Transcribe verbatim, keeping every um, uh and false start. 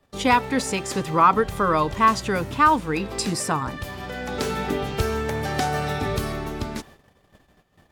Chapter six with Robert Furrow, pastor of Calvary, Tucson.